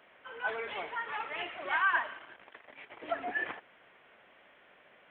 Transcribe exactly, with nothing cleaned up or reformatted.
I got this one.